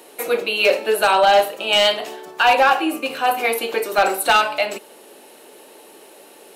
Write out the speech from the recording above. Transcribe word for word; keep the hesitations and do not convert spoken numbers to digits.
would be the Zalas, and I got these because Hair Secrets was out of stock, and